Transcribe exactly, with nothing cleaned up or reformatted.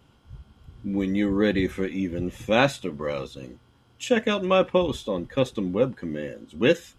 When you're ready for even faster browsing, check out my post on custom web commands with